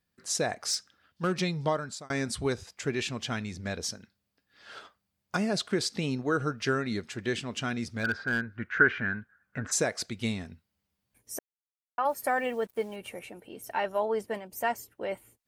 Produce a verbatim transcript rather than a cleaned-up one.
Sex, merging modern science with traditional Chinese medicine. I asked Christine where her journey of traditional Chinese medicine, nutrition, and sex began. So it all started with the nutrition piece. I've always been obsessed with